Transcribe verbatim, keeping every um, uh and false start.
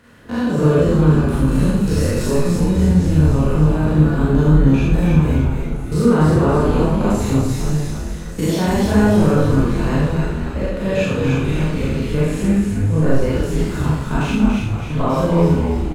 Sollte man von fünf bis sechs Wochen in der Autofahrt mit anderen Menschen verschneiden. Solange dauert auch die Ausflugszeit. Sicherheitshalber sollte man die Kleider, Bettwäsche und Handtücher täglich wechseln oder setzt sich Grad rasch und außerdem